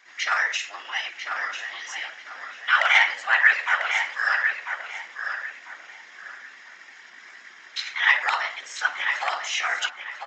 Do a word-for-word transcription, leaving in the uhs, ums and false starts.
Charge one way, charge one way. Now what happens when I bring it my way? And I rub it, it's something I call a charge.